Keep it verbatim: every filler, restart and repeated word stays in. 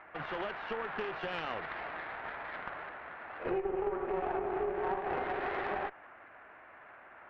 So let's sort this out.